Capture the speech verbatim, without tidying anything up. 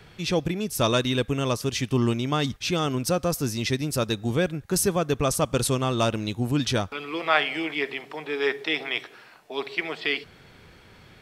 și-au primit salariile până la sfârșitul lunii mai și a anunțat astăzi în ședința de guvern că se va deplasa personal la Râmnicu Vâlcea. În luna iulie, din punct de vedere tehnic, Olchimul se